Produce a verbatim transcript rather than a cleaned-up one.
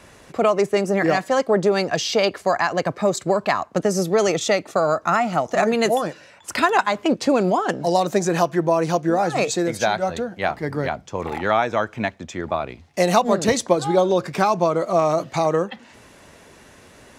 Put all these things in here, yeah. and I feel like we're doing a shake for like a post-workout, but this is really a shake for eye health. Great I mean, it's point. It's kind of, I think, two in one. A lot of things that help your body help your right. eyes. Would you say that's exactly. true, doctor? Yeah. Okay, great. Yeah, totally. Your eyes are connected to your body. And help mm. our taste buds. We got a little cacao butter uh, powder.